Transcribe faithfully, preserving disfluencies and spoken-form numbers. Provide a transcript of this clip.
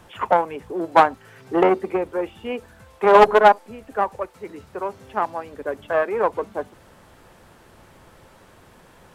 ჭყონის უბან ლედგებაში გეოგრაფიის გაკვეთილის დროს ჩამოინგრა ჭერი, როგორც